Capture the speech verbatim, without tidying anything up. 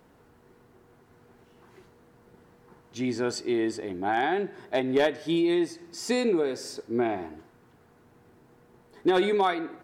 Jesus is a man, and yet he is sinless man. Now you might